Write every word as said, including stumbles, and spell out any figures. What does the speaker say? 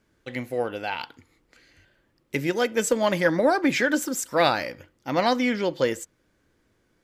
Looking forward to that. If you like this and want to hear more, be sure to subscribe. I'm on all the usual places.